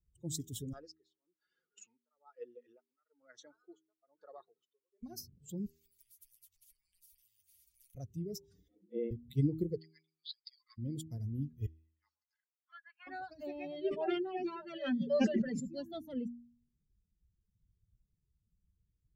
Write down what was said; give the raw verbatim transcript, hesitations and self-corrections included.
constitucionales que son pues, un traba, el, el, una remuneración justa para un trabajo justo. Lo demás son narrativas eh, que no creo que tengan ningún sentido, al menos para mí. Eh. Consejero, eh, Morena ya adelantó el presupuesto solicitado.